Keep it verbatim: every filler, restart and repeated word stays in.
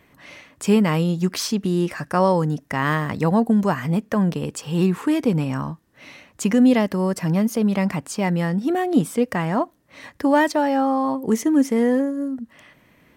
제 나이 육십이 가까워 오니까 영어 공부 안 했던 게 제일 후회되네요. 지금이라도 정연쌤이랑 같이 하면 희망이 있을까요? 도와줘요. 웃음 웃음.